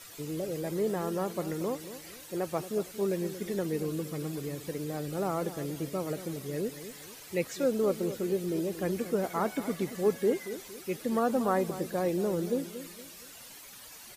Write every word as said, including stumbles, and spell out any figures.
இல்லை, எல்லாமே நான் தான் பண்ணணும். ஏன்னா பசங்க ஸ்கூலில் நிறுத்திட்டு நம்ம இது ஒன்றும் பண்ண முடியாது சரிங்களா. அதனால் ஆடு கண்டிப்பாக வளர்க்க முடியாது. நெக்ஸ்ட்டு வந்து ஒருத்தவங்க சொல்லியிருந்தீங்க, கன்று ஆட்டுக்குட்டி போட்டு எட்டு மாதம் ஆயிடுத்துக்கா, இன்னும் வந்து